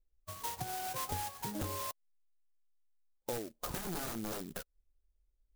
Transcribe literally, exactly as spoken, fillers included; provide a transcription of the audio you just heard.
Oh, come on, Link.